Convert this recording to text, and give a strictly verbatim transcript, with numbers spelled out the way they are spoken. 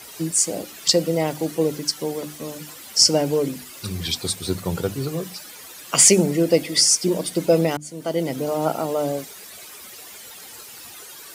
víc před nějakou politickou jako svévolí. Můžeš to zkusit konkretizovat? Asi můžu, teď už s tím odstupem, já jsem tady nebyla, ale